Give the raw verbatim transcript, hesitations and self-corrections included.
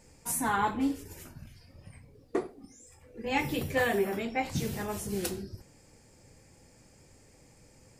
Sabem. Vem aqui, câmera, bem pertinho pra elas verem.